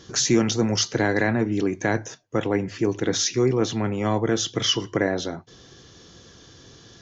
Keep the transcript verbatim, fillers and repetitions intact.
accions demostrà gran habilitat per la infiltració i les maniobres per sorpresa.